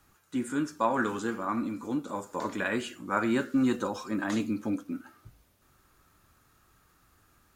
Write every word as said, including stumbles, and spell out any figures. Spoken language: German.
Die fünf Baulose waren im Grundaufbau gleich, variierten jedoch in einigen Punkten.